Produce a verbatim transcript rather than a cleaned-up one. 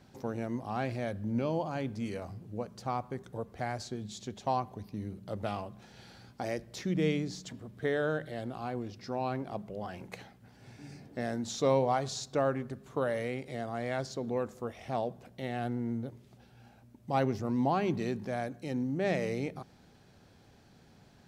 For him, I had no idea what topic or passage to talk with you about. I had two days to prepare, and I was drawing a blank. And so I started to pray, and I asked the Lord for help, and I was reminded that in May,